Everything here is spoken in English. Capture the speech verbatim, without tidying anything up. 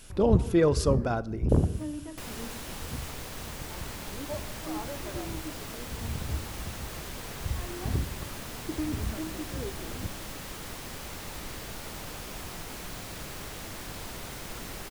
Don't feel so badly.